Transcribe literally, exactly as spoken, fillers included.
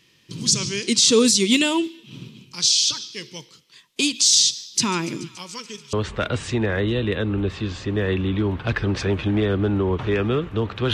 Vous savez, it shows you, you know, à chaque époque, each time. الوسطى الصناعية لأن النسيج الصناعي اللي اليوم أكثر من تسعين بالمئة منه بي إم إو دونك